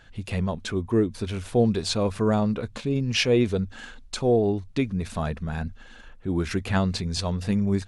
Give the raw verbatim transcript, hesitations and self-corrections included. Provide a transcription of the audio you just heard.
He came up to a group that had formed itself around a clean-shaven, tall, dignified man, who was recounting something with